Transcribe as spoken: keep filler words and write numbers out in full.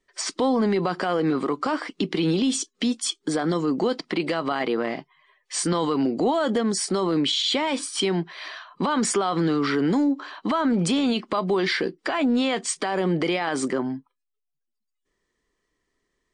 с полными бокалами в руках и принялись пить за Новый год, приговаривая: «С Новым годом, с новым счастьем! Вам славную жену, вам денег побольше, конец старым дрязгам!»